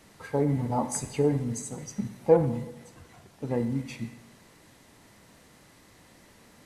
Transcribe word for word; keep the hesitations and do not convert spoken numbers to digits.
Chrome without securing themselves and filming it for their YouTube.